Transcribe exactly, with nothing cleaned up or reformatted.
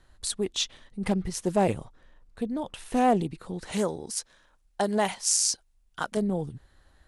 which encompass the Vale, could not fairly be called hills, unless at the northern